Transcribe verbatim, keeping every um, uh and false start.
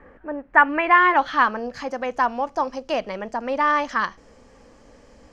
มันจำไม่ได้หรอกค่ะมันใครจะไปจำว่าจองแพ็กเกจไหนมันจำไม่ได้ค่ะ